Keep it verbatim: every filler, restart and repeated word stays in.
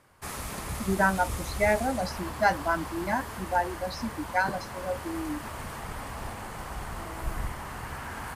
Durant la postguerra, la ciutat va ampliar i va diversificar la seva economia.